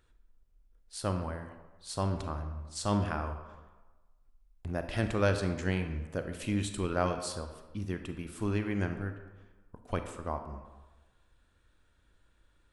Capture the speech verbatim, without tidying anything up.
Somewhere, sometime, somehow, in that tantalizing dream that refused to allow itself either to be fully remembered or quite forgotten.